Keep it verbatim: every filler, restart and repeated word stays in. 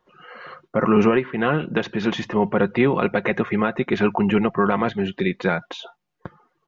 Per l'usuari final, després del sistema operatiu, el paquet ofimàtic és el conjunt de programes més utilitzats.